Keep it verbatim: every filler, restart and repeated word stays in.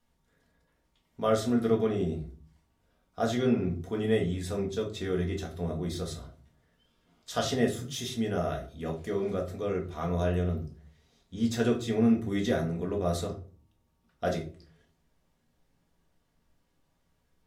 말씀을 들어보니 아직은 본인의 이성적 제어력이 작동하고 있어서 자신의 수치심이나 역겨움 같은 걸 방어하려는 이차적 징후는 보이지 않는 걸로 봐서 아직